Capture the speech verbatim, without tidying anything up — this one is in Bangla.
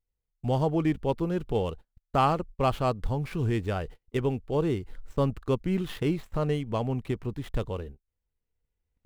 মহাবলীর পতনের পর তাঁর প্রাসাদ ধ্বংস হয়ে যায় এবং পরে সন্ত কপিল সেই স্থানেই বামনকে প্রতিষ্ঠা করেন।